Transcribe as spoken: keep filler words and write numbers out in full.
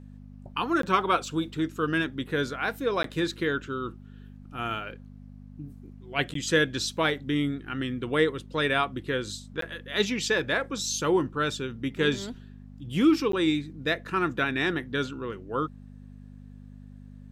I want to talk about Sweet Tooth for a minute because I feel like his character, uh, like you said, despite being, I mean, the way it was played out, because th- as you said, that was so impressive because mm-hmm. usually that kind of dynamic doesn't really work.